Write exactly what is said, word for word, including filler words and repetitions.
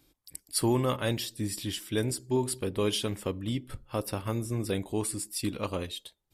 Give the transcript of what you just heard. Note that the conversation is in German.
Zone einschließlich Flensburgs bei Deutschland verblieb, hatte Hansen sein großes Ziel erreicht.